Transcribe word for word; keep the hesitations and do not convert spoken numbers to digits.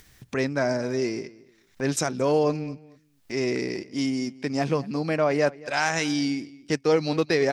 prenda de, del salón, eh, y tenías los números ahí atrás y que todo el mundo te vea